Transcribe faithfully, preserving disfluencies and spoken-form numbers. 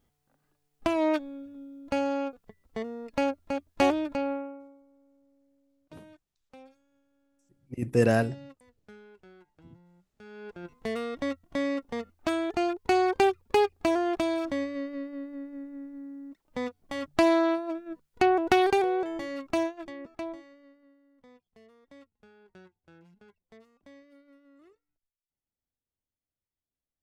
Literal.